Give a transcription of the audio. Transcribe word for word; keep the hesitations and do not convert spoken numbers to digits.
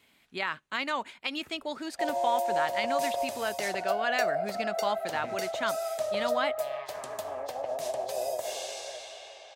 Yeah, I know. And you think, well, who's going to fall for that? I know there's people out there that go, whatever, who's going to fall for that? What a chump. You know what?